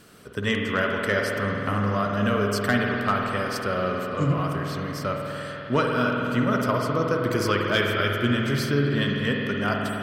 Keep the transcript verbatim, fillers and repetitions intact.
The name Drabblecast thrown around a lot, and I know it's kind of a podcast of, of mm-hmm. authors doing stuff. What uh, do you want to tell us about that? Because like I've I've been interested in it, but not